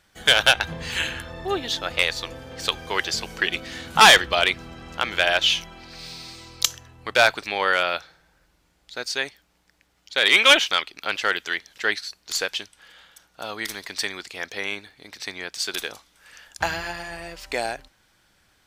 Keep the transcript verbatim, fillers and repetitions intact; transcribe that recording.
Oh, you're so handsome. You're so gorgeous, so pretty. Hi, everybody. I'm Vash. We're back with more, uh... What's that say? Is that English? No, I'm kidding. Uncharted three. Drake's Deception. Uh, we're gonna continue with the campaign and continue at the Citadel. I've got